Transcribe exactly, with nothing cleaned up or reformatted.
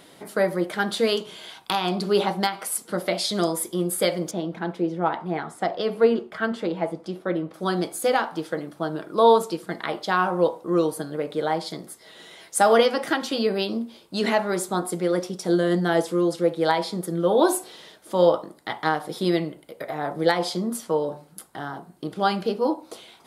for every country, and we have Max professionals in seventeen countries right now. So every country has a different employment setup, different employment laws, different H R rules and regulations. So whatever country you're in, you have a responsibility to learn those rules, regulations and laws for, uh, for human uh, relations, for uh, employing people.